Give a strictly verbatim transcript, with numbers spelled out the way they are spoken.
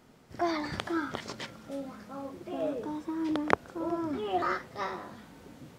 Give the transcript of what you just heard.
Kakak. Kakak sama kak.